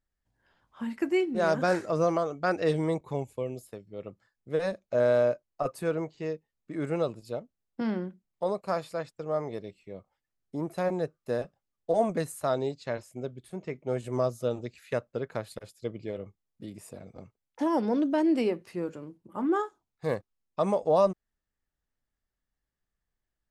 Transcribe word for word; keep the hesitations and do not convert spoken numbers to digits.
Harika değil mi Ya ya? ben o zaman ben evimin konforunu seviyorum ve e, atıyorum ki bir ürün alacağım. Hmm. Onu karşılaştırmam gerekiyor. İnternette on beş saniye içerisinde bütün teknoloji mağazalarındaki fiyatları karşılaştırabiliyorum bilgisayardan. Tamam, onu ben de yapıyorum ama He. Ama o an